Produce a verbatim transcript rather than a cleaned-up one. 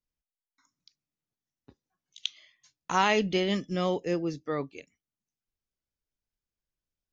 I didn't know it was broken.